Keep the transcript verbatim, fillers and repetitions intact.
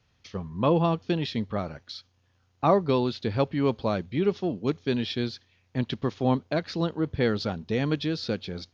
from Mohawk Finishing Products. Our goal is to help you apply beautiful wood finishes and to perform excellent repairs on damages such as